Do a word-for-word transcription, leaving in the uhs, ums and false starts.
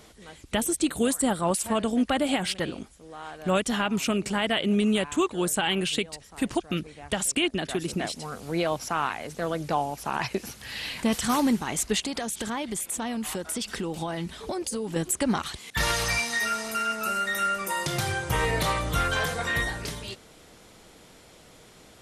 Das ist die größte Herausforderung bei der Herstellung. Leute haben schon Kleider in Miniaturgröße eingeschickt, für Puppen. Das gilt natürlich nicht. Der Traum in Weiß besteht aus drei bis zweiundvierzig Klorollen und so wird's gemacht.